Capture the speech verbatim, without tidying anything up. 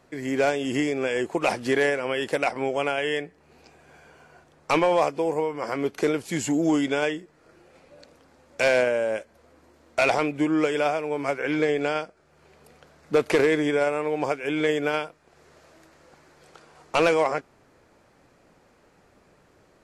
hiiraan yihiin ay ku dhex jireen ama ay ka dhex muuqanaayeen amaba hadduu rabo maxamed kan laftiisu u weynaay alxamdulillah ilaahaan uga mahad celinaynaa dadka reer hiiraan uga mahad celinaynaa annaga waxaan